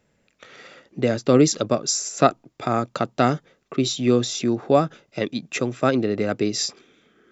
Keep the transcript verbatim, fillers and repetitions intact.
there are stories about Sat Pal Khattar Chris Yeo Siew Hua and Yip Cheong Fun in the database